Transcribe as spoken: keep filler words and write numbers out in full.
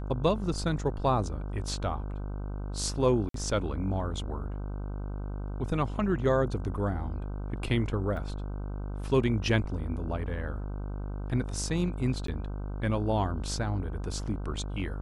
Above the central plaza, it stopped, slowly settling Marsward. Within a hundred yards of the ground, it came to rest, floating gently in the light air, and at the same instant, an alarm sounded at the sleeper's ear.